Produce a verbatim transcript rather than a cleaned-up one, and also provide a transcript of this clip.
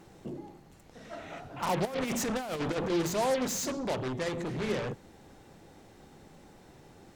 I want you to know that there was always somebody they could hear